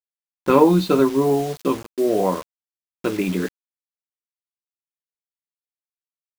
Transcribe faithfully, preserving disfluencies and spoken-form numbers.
Those are the rules of war for leaders.